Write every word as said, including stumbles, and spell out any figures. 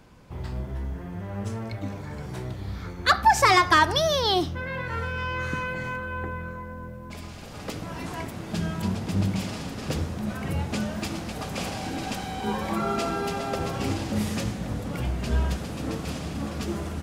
Apa salah kami?